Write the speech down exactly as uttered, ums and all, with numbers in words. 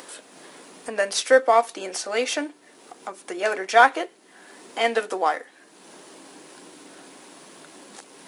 and then strip off the insulation of the outer jacket and of the wire.